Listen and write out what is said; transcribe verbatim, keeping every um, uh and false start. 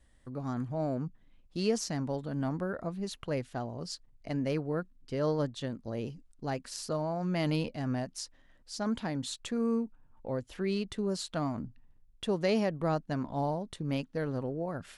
Gone home, he assembled a number of his playfellows, and they worked diligently, like so many emmets, sometimes two or three to a stone, till they had brought them all to make their little wharf.